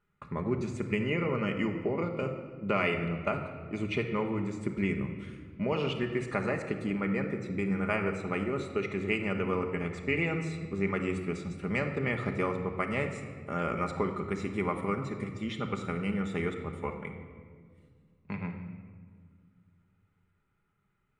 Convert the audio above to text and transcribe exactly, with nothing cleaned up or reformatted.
Могу дисциплинированно и упорото, да, именно так, изучать новую дисциплину. Можешь ли ты сказать, какие моменты тебе не нравятся в iOS с точки зрения Developer Experience, взаимодействия с инструментами? Хотелось бы понять, э, насколько косяки во фронте критичны по сравнению с iOS-платформой. Угу.